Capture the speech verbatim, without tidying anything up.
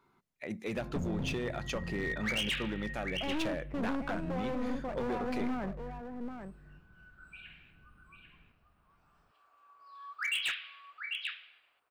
hai, hai dato voce a ciò che è un grande problema in Italia che c'è da anni, ovvero che